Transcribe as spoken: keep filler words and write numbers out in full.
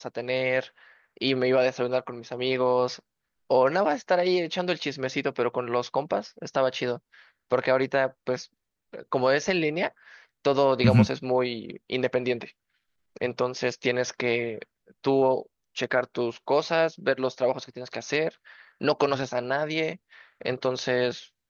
a tener y me iba a desayunar con mis amigos o nada más estar ahí echando el chismecito, pero con los compas estaba chido. Porque ahorita, pues, como es en línea, todo, Ujú. digamos, es muy independiente. Entonces tienes que tú checar tus cosas, ver los trabajos que tienes que hacer, no conoces a nadie, entonces